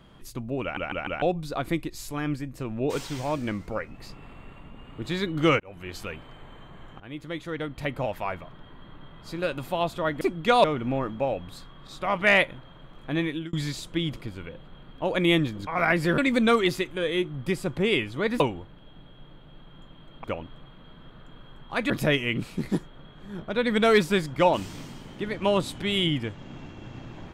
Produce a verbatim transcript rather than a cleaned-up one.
It's the water. Hobbs, I think it slams into the water too hard and then breaks. Which isn't good, obviously. I need to make sure I don't take off either. See, look, the faster I go, go the more it bobs. Stop it! And then it loses speed because of it. Oh, and the engine's... Oh, I don't even notice it. Look, it disappears. Where does... Oh. Gone. I'm irritating. I don't even notice this gone. Give it more speed.